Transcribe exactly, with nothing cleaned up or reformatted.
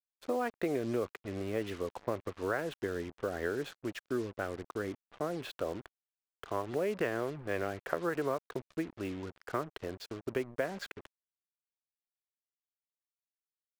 Selecting a nook in the edge of a clump of raspberry briars, which grew about a great pine stump, Tom lay down, and I covered him up completely with the contents of the big basket.